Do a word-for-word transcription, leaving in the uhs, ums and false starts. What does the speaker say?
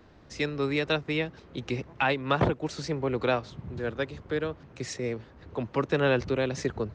haciendo día tras día y que hay más recursos involucrados. De verdad que espero que se comporten a la altura de las circunstancias.